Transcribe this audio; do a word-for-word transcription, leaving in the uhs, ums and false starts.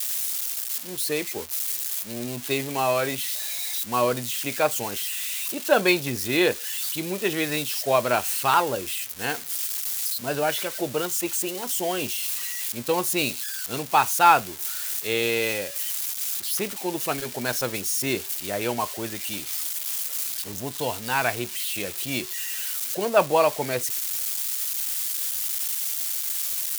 Não sei, pô. Não teve maiores, maiores explicações. E também dizer que muitas vezes a gente cobra falas, né? Mas eu acho que a cobrança tem que ser em ações. Então, assim, ano passado, é... sempre quando o Flamengo começa a vencer, e aí é uma coisa que eu vou tornar a repetir aqui, quando a bola começa